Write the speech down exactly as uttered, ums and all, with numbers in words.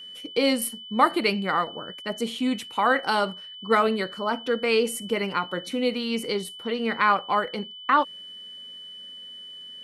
is marketing your artwork. That's a huge part of growing your collector base, getting opportunities, is putting your out art in out